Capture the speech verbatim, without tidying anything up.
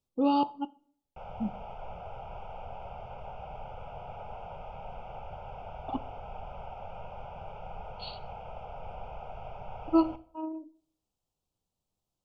うわー、うわー